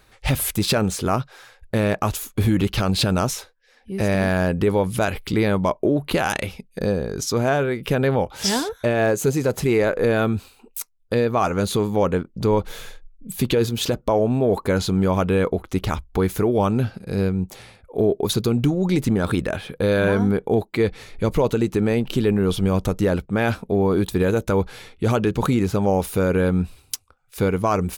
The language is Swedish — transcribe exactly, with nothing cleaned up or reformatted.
häftig känsla eh, att hur det kan kännas. Det. Eh, det var verkligen bara okej, okay, eh, så här kan det vara. Ja. Eh, sen sista tre eh, eh, varven så var det, då fick jag liksom släppa om åkare som jag hade åkt i kapp och ifrån. Eh, Och, och så att de dog lite i mina skidor. Ja. Ehm, och jag pratade lite med en kille nu då som jag har tagit hjälp med och utvärderat detta. Och jag hade ett par skidor som var för, för varm,